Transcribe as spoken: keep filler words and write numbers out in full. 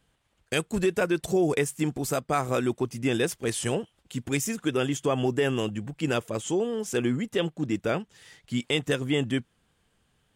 Un coup d'état de trop, estime pour sa part le quotidien L'Expression, qui précise que dans l'histoire moderne du Burkina Faso, c'est le huitième coup d'état qui intervient depuis